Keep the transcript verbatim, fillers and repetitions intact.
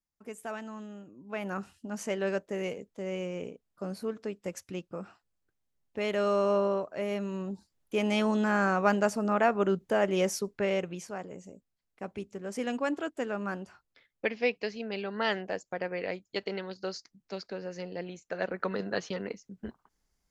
que estaba en un, bueno, no sé, luego te, te consulto y te explico, pero em, tiene una banda sonora brutal y es súper visual ese capítulo. Si lo encuentro, te lo mando. Perfecto, si me lo mandas para ver, ahí ya tenemos dos, dos cosas en la lista de recomendaciones. Ujú.